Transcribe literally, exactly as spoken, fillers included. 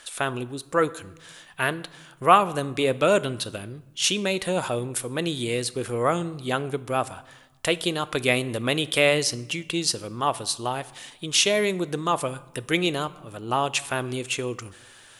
His family was broken, and, rather than be a burden to them, she made her home for many years with her own younger brother, taking up again the many cares and duties of a mother's life in sharing with the mother the bringing up of a large family of children.